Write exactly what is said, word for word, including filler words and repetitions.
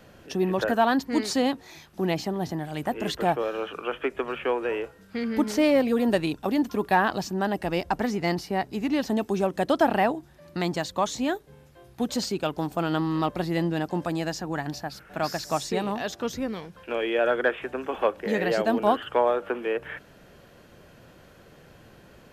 Sovint molts catalans potser coneixen la Generalitat, però és que... Respecte per això ho deia. Potser li hauríem de dir, hauríem de trucar la setmana que ve a Presidència i dir-li al senyor Pujol que tot arreu, menys a Escòcia, potser sí que el confonen amb el president d'una companyia d'assegurances, però que a Escòcia no. Sí, a Escòcia no. No, i ara a Grècia tampoc. I a Grècia tampoc. Hi ha una escola també.